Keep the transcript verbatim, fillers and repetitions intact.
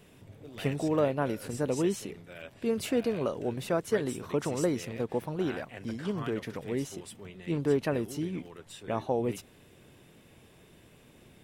评估了那里存在的威胁，并确定了我们需要建立何种类型的国防力量以应对这种威胁，应对战略机遇，然后为